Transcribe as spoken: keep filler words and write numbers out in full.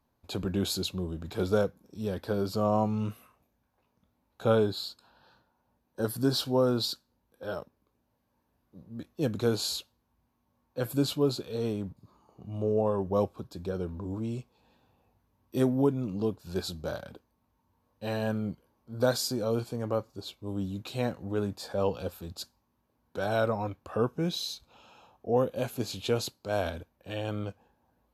to produce this movie, because that, yeah, because, um, because if this was, uh, yeah, because if this was a more well put together movie, it wouldn't look this bad. And that's the other thing about this movie. You can't really tell if it's bad on purpose or if it's just bad. And